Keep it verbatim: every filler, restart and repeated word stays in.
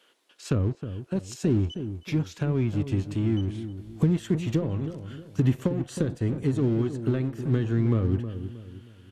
So, let's see just how easy it is to use. When you switch it on, the default setting is always length measuring mode,